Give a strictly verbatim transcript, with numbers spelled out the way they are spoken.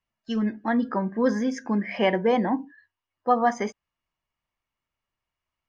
kiun oni konfuzis kun Herbeno, povas esti